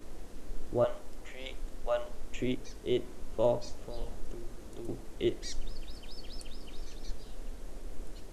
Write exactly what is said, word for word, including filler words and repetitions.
one three one three eight four four two two eight.